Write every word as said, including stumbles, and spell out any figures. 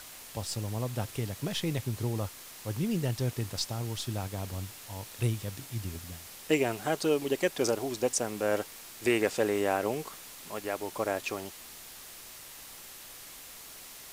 Passzolom a labdát, kérlek, mesélj nekünk róla, hogy mi minden történt a Star Wars világában a régebbi időkben. Igen, hát ugye kétezer-húsz december vége felé járunk, nagyjából karácsony